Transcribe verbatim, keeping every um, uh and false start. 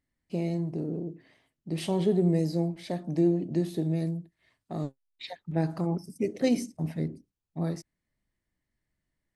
de, de changer de maison chaque deux, deux semaines, euh, chaque vacances. C'est triste, en fait. Ouais,